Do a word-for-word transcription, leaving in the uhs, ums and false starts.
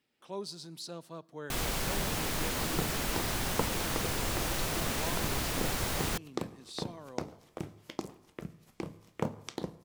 closes himself up where his sorrow.